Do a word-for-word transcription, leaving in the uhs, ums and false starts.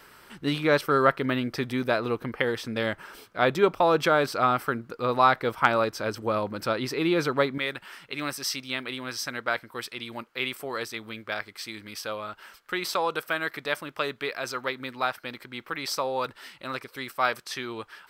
Thank you guys for recommending to do that little comparison there. I do apologize uh, for the lack of highlights as well, but uh, he's eighty as a right mid, eighty-one as a C D M, eighty-one as a center back, and of course eighty-one, eighty-four as a wing back, excuse me. So uh, pretty solid defender, could definitely play a bit as a right mid, left mid. It could be pretty solid in like a three five two